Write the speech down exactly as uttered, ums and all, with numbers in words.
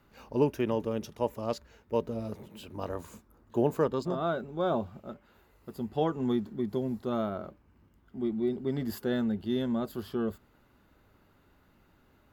Although two nil down, it's a tough ask, but uh, it's a matter of going for it, isn't it? Uh, well, uh, it's important we we don't uh, we, we we need to stay in the game. That's for sure.